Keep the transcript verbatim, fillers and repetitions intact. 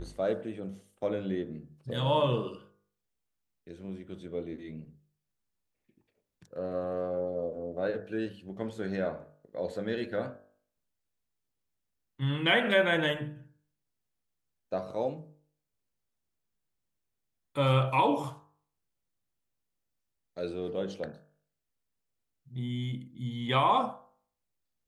bist weiblich und voll im Leben. So, Jawohl. jetzt muss ich kurz überlegen. Äh, weiblich, wo kommst du her? Aus Amerika? Nein, nein, nein, nein. Dachraum? Äh, auch? Also Deutschland. I- Ja.